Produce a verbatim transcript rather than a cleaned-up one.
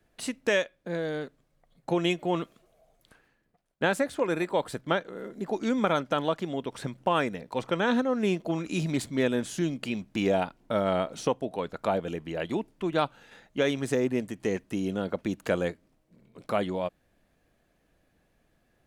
Sitten kun niin kuin nämä seksuaalirikokset, mä niin kuin ymmärrän tämän lakimuutoksen paineen, koska näähän on niin kuin ihmismielen synkimpiä ö, sopukoita kaivelevia juttuja ja ihmisen identiteettiin aika pitkälle kajoa.